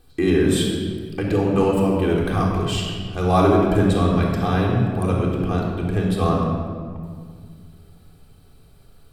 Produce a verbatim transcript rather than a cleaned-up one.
is I don't know if I'll get it accomplished. A lot of it depends on my time. A lot of it depends on